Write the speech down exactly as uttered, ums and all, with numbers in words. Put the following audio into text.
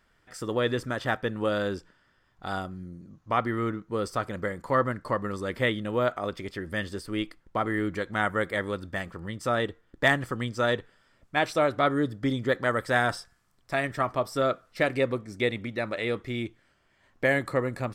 So the way this match happened was um, Bobby Roode was talking to Baron Corbin. Corbin was like, hey, you know what? I'll let you get your revenge this week. Bobby Roode, Drake Maverick, everyone's banned from ringside. Banned from ringside. Match starts. Bobby Roode's beating Drake Maverick's ass. Titantron pops up. Chad Gable is getting beat down by A O P. Baron Corbin comes